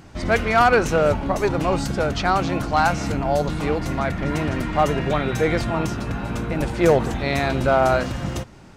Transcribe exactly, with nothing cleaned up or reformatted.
Spec Miata is uh, probably the most uh, challenging class in all the fields, in my opinion, and probably the, one of the biggest ones in the field. And uh,